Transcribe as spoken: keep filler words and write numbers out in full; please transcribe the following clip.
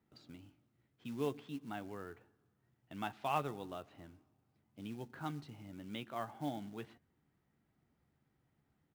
me. He will keep my word, and my Father will love him, and he will come to him and make our home with him.